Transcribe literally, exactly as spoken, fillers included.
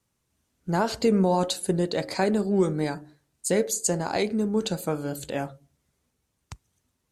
Nach dem Mord findet er keine Ruhe mehr, selbst seine eigene Mutter verwirft er.